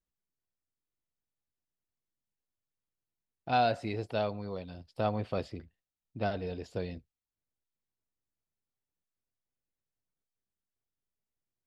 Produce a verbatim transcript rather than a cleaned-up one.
Ah, sí, esa estaba muy buena, estaba muy fácil. Dale, dale, está bien.